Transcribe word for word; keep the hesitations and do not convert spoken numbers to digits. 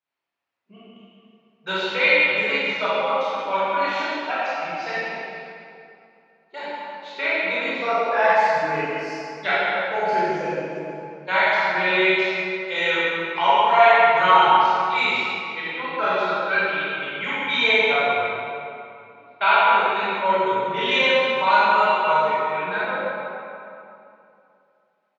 The state giving supports to corporations, that's incentives. Yeah, state giving Or support. tax breaks. Yeah, Folks incentives. tax breaks, uh, outright grants. Please, in two thousand thirteen, the U P A government started a thing called the Million Farmer Project. You remember?